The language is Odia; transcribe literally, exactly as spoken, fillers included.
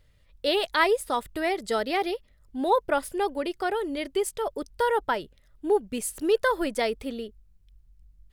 ଏ.ଆଇ. ସଫ୍ଟୱେର୍ ଜରିଆରେ ମୋ ପ୍ରଶ୍ନଗୁଡ଼ିକର ନିର୍ଦ୍ଦିଷ୍ଟ ଉତ୍ତର ପାଇ ମୁଁ ବିସ୍ମିତ ହୋଇଯାଇଥିଲି।